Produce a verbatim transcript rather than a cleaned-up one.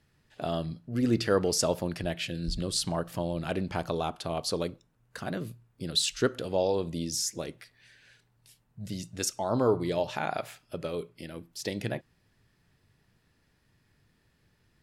Um, really terrible cell phone connections, no smartphone. I didn't pack a laptop. So like kind of, you know, stripped of all of these, like these, this armor we all have about, you know, staying connected.